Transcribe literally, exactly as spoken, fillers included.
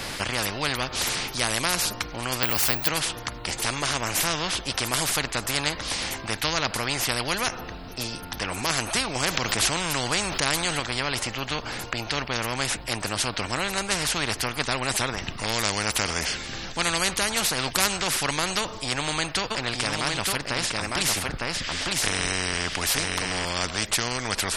la ría de Huelva, y además uno de los centros que están más avanzados y que más oferta tiene de toda la provincia de Huelva, y de los más antiguos, ¿eh? porque son noventa años lo que lleva el Instituto Pintor Pedro Gómez entre nosotros. Manuel Hernández es su director. ¿Qué tal? Buenas tardes. Hola, buenas tardes. Bueno, noventa años educando, formando, y en un momento en el que además la oferta es que además la oferta es amplísima. Eh, pues sí, como has dicho, nuestro